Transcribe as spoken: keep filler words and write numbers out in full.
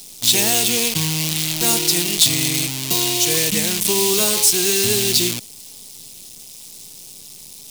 结局到天际，却颠覆了自己。